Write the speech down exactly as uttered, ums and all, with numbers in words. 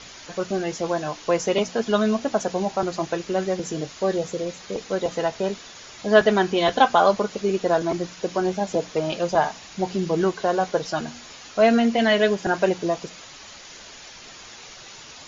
porque uno dice, bueno, puede ser esto, es lo mismo que pasa como cuando son películas de asesinos, podría ser este, podría ser aquel, o sea, te mantiene atrapado porque literalmente te pones a hacerte, o sea, como que involucra a la persona. Obviamente a nadie le gusta una película que